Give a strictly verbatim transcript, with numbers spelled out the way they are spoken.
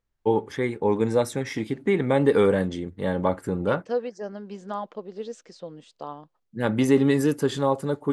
O şey organizasyon şirketi değilim. Ben de öğrenciyim yani E baktığında. tabii canım, biz ne yapabiliriz ki sonuçta? Yani biz elimizi taşın altına